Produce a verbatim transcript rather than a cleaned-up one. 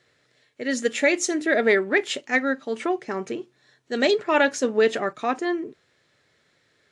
It is the trade center of a rich agricultural county, the main products of which are cotton,